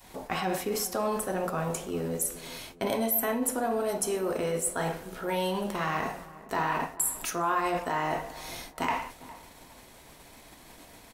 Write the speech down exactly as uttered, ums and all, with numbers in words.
I have a few stones that I'm going to use. And in a sense, what I want to do is like bring that, that drive, that, that